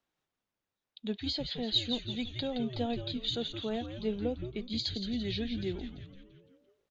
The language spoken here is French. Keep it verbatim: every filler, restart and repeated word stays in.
Depuis sa création, Victor Interactive Software développe et distribue des jeux vidéo.